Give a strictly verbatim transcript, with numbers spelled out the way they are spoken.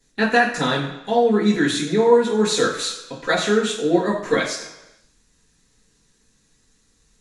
At that time, all were either seigneurs or serfs, oppressors or oppressed.